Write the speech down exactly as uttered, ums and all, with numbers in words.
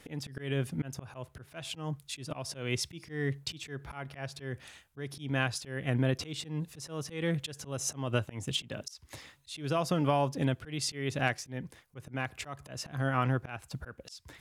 integrative mental health professional. She's also a speaker, teacher, podcaster, Reiki master, and meditation facilitator, just to list some of the things that she does. She was also involved in a pretty serious accident with a Mack truck that set her on her path to purpose.